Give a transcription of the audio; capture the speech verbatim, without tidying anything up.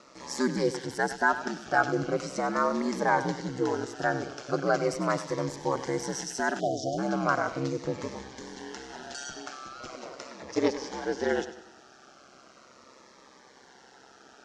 Судейский состав представлен профессионалами из разных регионов страны во главе с мастером спорта СССР Волжанином Маратом Якуповым. Интересно, разрежешь?